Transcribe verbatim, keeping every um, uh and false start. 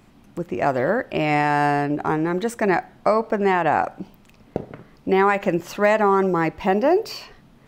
with the other, and, and I'm just going to open that up. Now I can thread on my pendant,